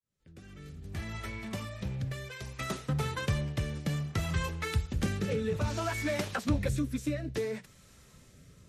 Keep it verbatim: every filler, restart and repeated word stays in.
Elevando las metas nunca es suficiente.